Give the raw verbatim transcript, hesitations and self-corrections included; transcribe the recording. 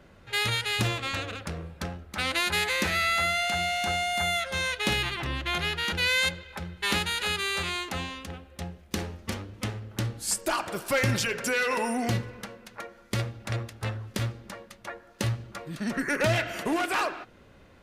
Stop the things you do. What's up?